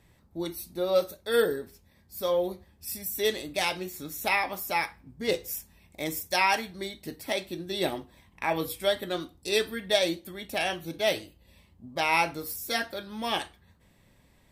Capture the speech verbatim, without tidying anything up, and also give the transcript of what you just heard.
which does herbs. So she said and got me some soursop bits and started me to taking them. I was drinking them every day, three times a day. By the second month,